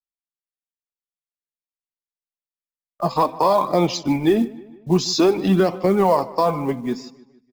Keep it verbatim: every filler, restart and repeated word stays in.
Axaṭer annect-nni n wussan ilaqen i uɛeṭṭar n lmeyyet.